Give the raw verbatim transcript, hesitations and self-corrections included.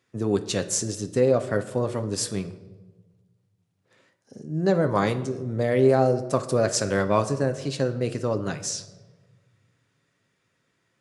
the woodchat since the day of her fall from the swing. Never mind, Mary, I'll talk to Alexander about it and he shall make it all nice.